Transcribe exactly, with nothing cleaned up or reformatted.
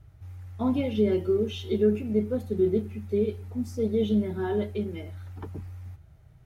Engagé à gauche, il occupe des postes de député, conseiller général et maire.